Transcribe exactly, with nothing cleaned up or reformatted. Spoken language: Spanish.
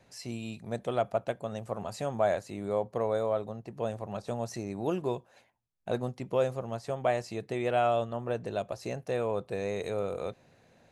si meto la pata con la información, vaya, si yo proveo algún tipo de información o si divulgo algún tipo de información, vaya, si yo te hubiera dado nombres de la paciente o te o-